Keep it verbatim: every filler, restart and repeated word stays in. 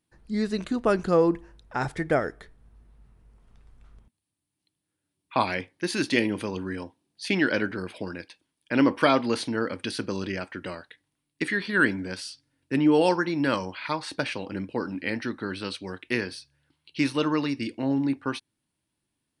using coupon code AFTERDARK. Hi, this is Daniel Villarreal, Senior Editor of Hornet, and I'm a proud listener of Disability After Dark. If you're hearing this, then you already know how special and important Andrew Gurza's work is. He's literally the only person